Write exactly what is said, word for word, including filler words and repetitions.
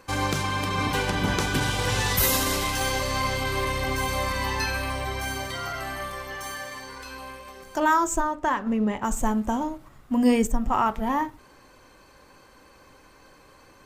กล่าวสาวแต่ไม่ไม่เอาซ้ำเต้ามึงเงยสัมผัสระ